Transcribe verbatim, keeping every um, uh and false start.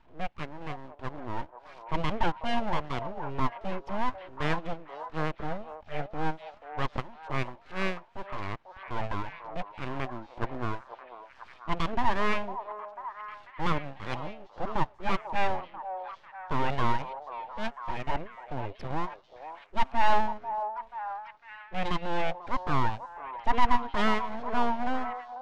Bên cạnh mình thuận ngộ, hình ảnh đầu tiên là ảnh một cô chú bao dung, yêu quý, yêu thương và sẵn sàng tha tất cả phụ nữ bên cạnh mình thuận ngộ. Hình ảnh thứ hai là ảnh của một gia cô tội lỗi các phải đánh từ Chúa. Gia cô đây là người có tội, cho nên ông ta luôn luôn